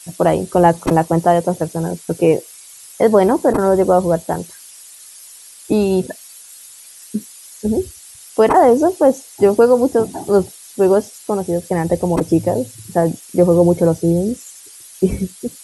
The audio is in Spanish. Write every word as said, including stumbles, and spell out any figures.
por ahí con la, con la cuenta de otras personas, porque es bueno, pero no lo llego a jugar tanto. Y ujú, fuera de eso, pues yo juego mucho los juegos conocidos generalmente como chicas, o sea, yo juego mucho los Sims.